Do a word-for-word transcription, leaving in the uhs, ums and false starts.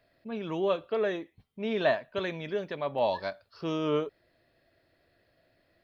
ไม่รู้อะ ก็เลย นี่แหละ ก็เลยมีเรื่องจะมาบอกอะ คือ